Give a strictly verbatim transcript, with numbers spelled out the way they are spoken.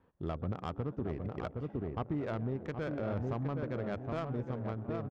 ලබන අතරතුරේදී අතරතුරේ අපි මේකට සම්බන්ධ කරගත්තා මේ සම්බන්ධයෙන්